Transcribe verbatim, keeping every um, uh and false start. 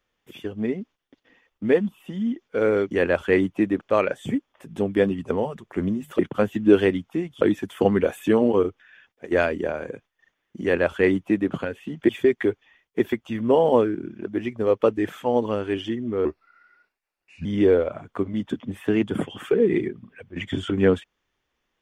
affirmé, même si euh, il y a la réalité des par la suite, donc bien évidemment, donc le ministre et le principe de réalité qui a eu cette formulation, euh, il y a, il y a, il y a la réalité des principes, et qui fait que effectivement, euh, la Belgique ne va pas défendre un régime euh, qui euh, a commis toute une série de forfaits, et la Belgique se souvient aussi